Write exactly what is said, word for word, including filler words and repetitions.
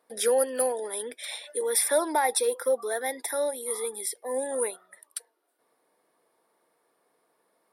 Joan Norling, it was filmed by Jacob Leventhal using his own ring.